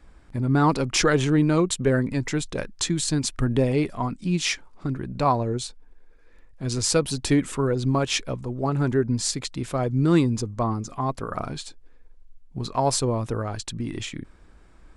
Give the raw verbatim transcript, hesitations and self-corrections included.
An amount of Treasury notes bearing interest at two cents per day on each one hundred dollars as a substitute for as much of the one hundred sixty-five millions of bonds authorized was also authorized to be issued.